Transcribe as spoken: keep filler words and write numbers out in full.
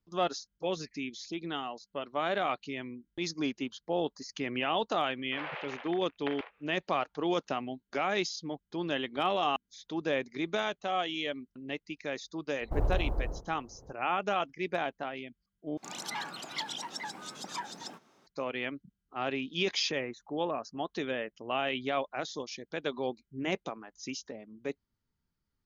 Varas pozitīvs signāls par vairākiem izglītības politiskiem jautājumiem, kas dotu nepārprotamu gaismu tuneļa galā studēt gribētājiem, ne tikai studēt, bet arī pēc tam strādāt gribētājiem un arī iekšēji skolās motivēt, lai jau esošie pedagogi nepamet sistēmu, bet